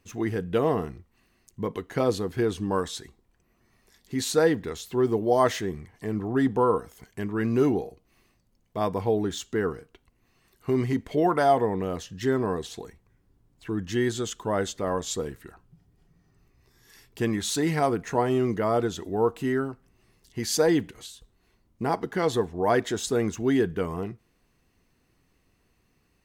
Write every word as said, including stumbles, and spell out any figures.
we had done, but because of his mercy. He saved us through the washing and rebirth and renewal by the Holy Spirit, whom he poured out on us generously through Jesus Christ our Savior. Can you see how the triune God is at work here? He saved us, not because of righteous things we had done,